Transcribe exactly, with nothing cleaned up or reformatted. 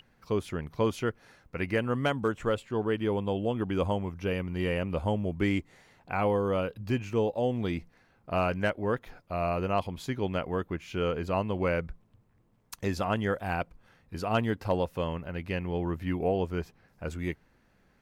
closer and closer. But again, remember, terrestrial radio will no longer be the home of J M in the A M. The home will be our uh, digital-only uh, network, uh, the Nachum Segal Network, which uh, is on the web, is on your app, is on your telephone, and again, we'll review all of it as we get